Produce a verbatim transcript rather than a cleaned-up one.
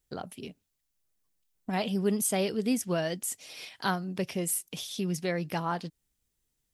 love you. Right? He wouldn't say it with his words um, because he was very guarded